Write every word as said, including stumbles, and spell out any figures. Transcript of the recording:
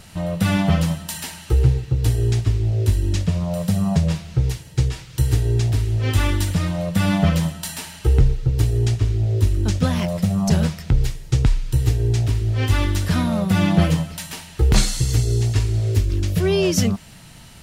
Freezing